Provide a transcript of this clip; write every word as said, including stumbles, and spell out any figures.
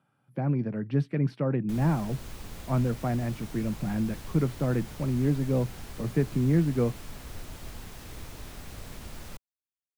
family that are just getting started now on their financial freedom plan that could have started twenty years ago or fifteen years ago.